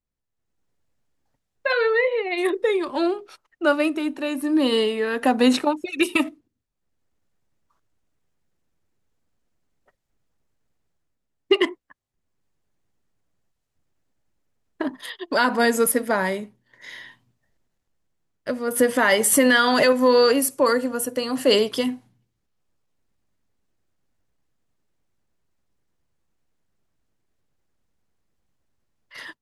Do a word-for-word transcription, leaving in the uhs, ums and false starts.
Eu tenho um noventa e três e meio. Eu acabei de conferir. Ah, mas você vai. Você faz. Senão eu vou expor que você tem um fake.